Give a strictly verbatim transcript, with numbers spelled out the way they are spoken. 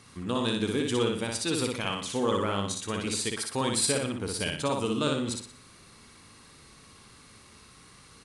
Non-individual investors account for around twenty-six point seven percent of the loans.